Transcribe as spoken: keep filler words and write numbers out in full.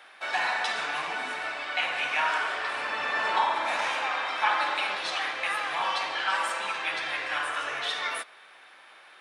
Back to the moon and beyond. Already, private industry is launching high-speed internet constellations.